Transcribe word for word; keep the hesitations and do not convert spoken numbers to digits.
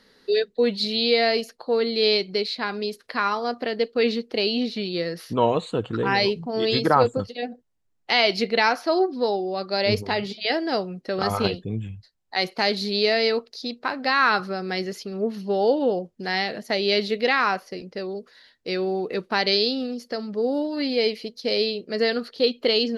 Eu podia escolher deixar a minha escala para depois de três dias. Nossa, que legal. Aí, com E de isso, eu graça. podia. É, de graça o voo, agora a Uhum. estadia não. Então, Ah, assim, entendi. a estadia eu que pagava, mas assim, o voo, né, saía de graça. Então, eu, eu parei em Istambul e aí fiquei. Mas aí eu não fiquei três